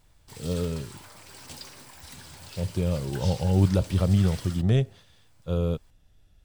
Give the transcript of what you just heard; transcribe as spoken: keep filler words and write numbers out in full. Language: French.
euh, en, en haut de la pyramide, entre guillemets, euh,